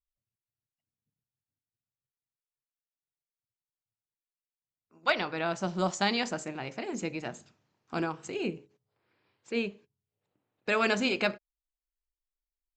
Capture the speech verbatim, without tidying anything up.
Bueno, pero esos dos años hacen la diferencia, quizás. ¿O no? Sí, sí. Pero bueno, sí,